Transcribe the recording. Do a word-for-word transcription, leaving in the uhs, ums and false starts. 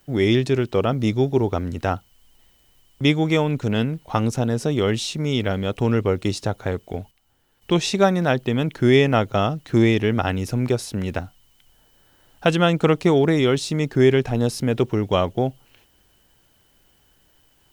웨일즈를 떠나 미국으로 갑니다. 미국에 온 그는 광산에서 열심히 일하며 돈을 벌기 시작하였고 또 시간이 날 때면 교회에 나가 교회를 많이 섬겼습니다. 하지만 그렇게 오래 열심히 교회를 다녔음에도 불구하고